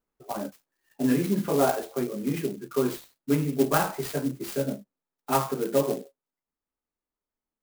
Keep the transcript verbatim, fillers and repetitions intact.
the client. And the reason for that is quite unusual, because when you go back to seventy-seven after the double,